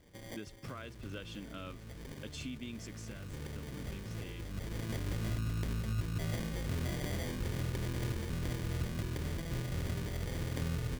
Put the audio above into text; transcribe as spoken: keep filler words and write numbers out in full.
this prized possession of achieving success at the Olympic stage.